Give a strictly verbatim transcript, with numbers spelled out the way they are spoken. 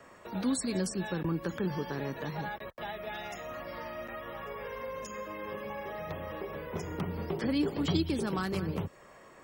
दूसरी नस्ल पर मुंतकिल होता रहता है। खरी खुशी के जमाने में